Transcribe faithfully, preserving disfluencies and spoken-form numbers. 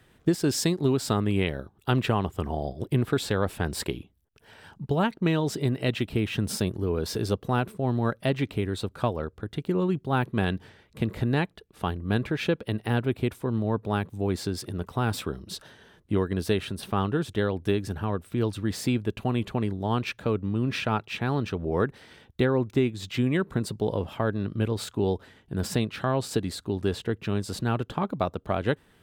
This is Saint Louis on the Air. I'm Jonathan Hall, in for Sarah Fenske. Black Males in Education Saint Louis is a platform where educators of color, particularly black men, can connect, find mentorship, and advocate for more black voices in the classrooms. The organization's founders, Daryl Diggs and Howard Fields, received the twenty twenty Launch Code Moonshot Challenge Award. Daryl Diggs, Junior, principal of Hardin Middle School in the Saint Charles City School District, joins us now to talk about the project.